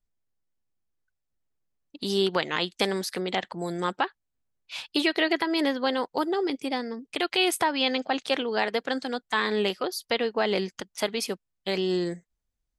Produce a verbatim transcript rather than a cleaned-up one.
Y bueno, ahí tenemos que mirar como un mapa. Y yo creo que también es bueno, o no, mentira, no. Creo que está bien en cualquier lugar, de pronto no tan lejos, pero igual el t- servicio, el